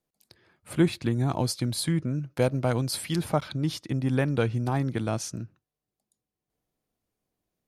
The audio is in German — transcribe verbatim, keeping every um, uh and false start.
Flüchtlinge aus dem Süden werden bei uns vielfach nicht in die Länder hineingelassen.